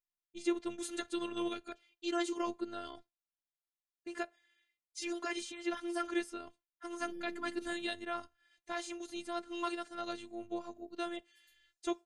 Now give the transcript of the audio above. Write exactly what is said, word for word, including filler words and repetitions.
이제부터 무슨 작전으로 넘어갈까? 이런 식으로 하고 끝나요. 그러니까 지금까지 시리즈가 항상 그랬어요. 항상 깔끔하게 끝나는 게 아니라 다시 무슨 이상한 흑막이 나타나가지고 뭐 하고 그 다음에 적